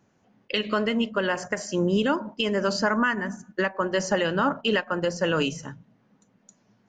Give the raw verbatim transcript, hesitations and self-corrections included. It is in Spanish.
El conde Nicolás Casimiro tiene dos hermanas, la condesa Leonor y la condesa Eloísa.